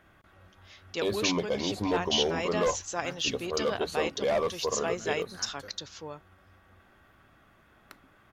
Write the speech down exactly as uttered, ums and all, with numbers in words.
Der ursprüngliche Plan Schneiders sah eine spätere Erweiterung durch zwei Seitentrakte vor.